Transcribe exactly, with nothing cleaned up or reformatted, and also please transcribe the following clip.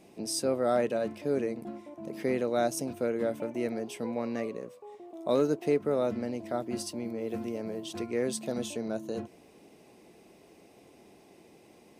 and silver iodide coating that created a lasting photograph of the image from one negative. Although the paper allowed many copies to be made of the image, Daguerre's chemistry method